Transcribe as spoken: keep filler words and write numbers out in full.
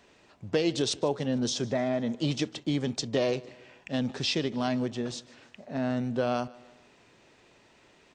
Beige is spoken in the Sudan and Egypt even today, and Cushitic languages. And uh,